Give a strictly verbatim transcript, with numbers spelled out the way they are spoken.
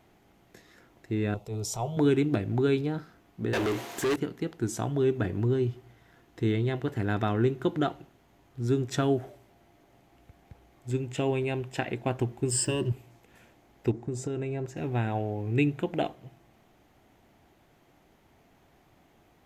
Thì từ sáu mươi đến bảy mươi nhá. Bây giờ mình giới thiệu tiếp từ sáu mươi đến bảy mươi. Thì anh em có thể là vào Linh Cốc Động, Dương Châu. Dương Châu anh em chạy qua Tục Côn Sơn. Tục Côn Sơn anh em sẽ vào Linh Cốc Động.